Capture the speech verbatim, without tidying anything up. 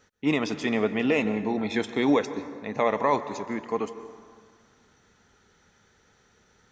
Inimesed sünnivad milleeniumi buumis justkui uuesti, neid haarab rahutus ja püüd kodust.